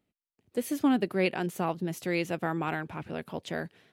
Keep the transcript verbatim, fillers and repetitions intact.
This is one of the great unsolved mysteries of our modern popular culture.